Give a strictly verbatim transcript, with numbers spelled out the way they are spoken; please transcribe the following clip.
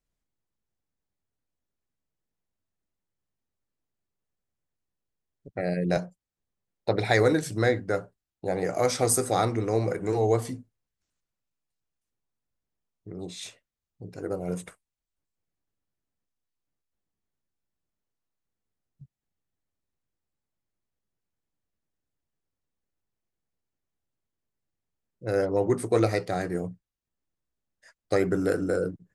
آه لا. طب الحيوان اللي في دماغك ده يعني اشهر صفة عنده ان هو ان هو وفي؟ ماشي. انت تقريبا عرفته. آه موجود في كل حتة عادي اهو. طيب